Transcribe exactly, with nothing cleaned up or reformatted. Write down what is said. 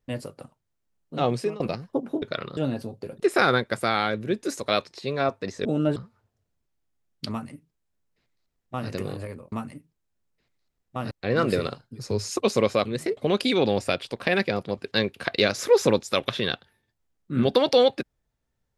のやつだったの。あ、無線なんだ。ほぼ、ほぼ、からな。じゃあやつ持ってる。でさ、なんかさ、Bluetooth とかだと遅延があったりする。同じ。まあね。まあね、でも、だけど、まあね。まあね。あれなんだよな。そう、そろそろさ、無線、このキーボードもさ、ちょっと変えなきゃなと思って、なんか、いや、そろそろって言ったらおかしいな。もともと思って